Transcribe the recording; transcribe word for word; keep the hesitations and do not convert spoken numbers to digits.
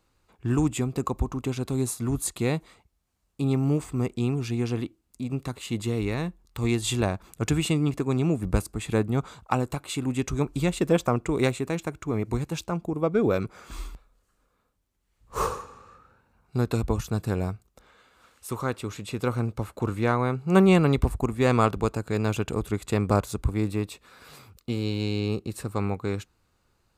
ludziom tego poczucia, że to jest ludzkie i nie mówmy im, że jeżeli im tak się dzieje, to jest źle. Oczywiście nikt tego nie mówi bezpośrednio, ale tak się ludzie czują i ja się też tam czułem, ja się też tak czułem, bo ja też tam kurwa byłem. No i to chyba już na tyle. Słuchajcie, już się trochę powkurwiałem. No nie, no nie powkurwiałem, ale to była taka jedna rzecz, o której chciałem bardzo powiedzieć. I, i co wam mogę jeszcze